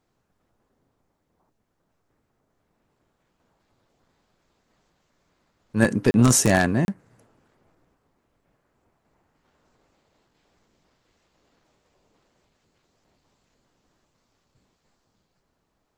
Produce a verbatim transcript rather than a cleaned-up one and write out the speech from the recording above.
Ne, pe- nasıl yani?